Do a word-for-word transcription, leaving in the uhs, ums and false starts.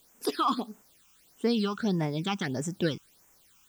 所以有可能人家讲的是对的。